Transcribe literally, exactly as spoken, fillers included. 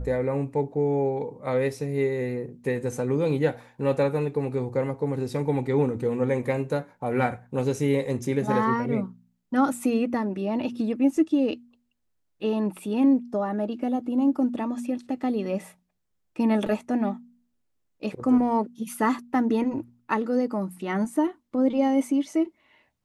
te hablan un poco, a veces eh, te, te saludan y ya, no tratan de como que buscar más conversación como que uno, que a uno le encanta hablar. No sé si en Chile será así Claro. también. No, sí, también. Es que yo pienso que en sí, en toda América Latina encontramos cierta calidez, que en el resto no. Es Total. como quizás también algo de confianza, podría decirse,